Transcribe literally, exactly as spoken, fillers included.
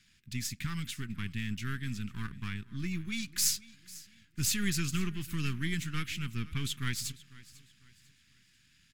D C Comics, written by Dan Jurgens and art by Lee Weeks. The series is notable for the reintroduction of the post-crisis